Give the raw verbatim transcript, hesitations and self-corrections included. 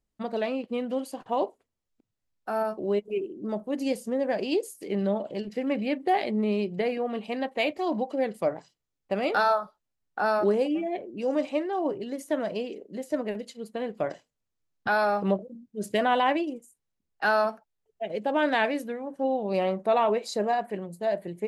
هما طالعين الاتنين دول صحاب. اه. والمفروض ياسمين رئيس ان هو الفيلم بيبدأ ان ده يوم الحنة بتاعتها وبكرة الفرح. تمام. اه. اه. وهي يوم الحنة ولسه ما ايه لسه ما جابتش فستان الفرح. اه. المفروض فستان على العريس. اه. طبعا العريس ظروفه يعني طالعة وحشة بقى في المستقبل في الفيلم